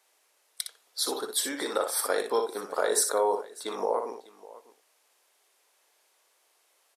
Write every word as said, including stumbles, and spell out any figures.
Suche Züge nach Freiburg im Breisgau, die morgen